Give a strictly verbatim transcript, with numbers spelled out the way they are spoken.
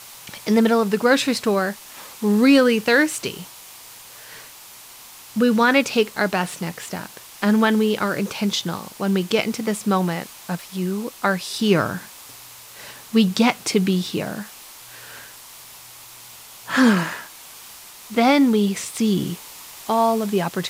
in the middle of the grocery store, really thirsty. We want to take our best next step. And when we are intentional, when we get into this moment of you are here, we get to be here, then we see all of the opportunities